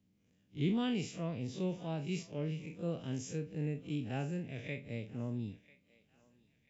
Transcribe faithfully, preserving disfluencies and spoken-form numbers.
Demand is strong, and so far this political uncertainty doesn't affect the economy.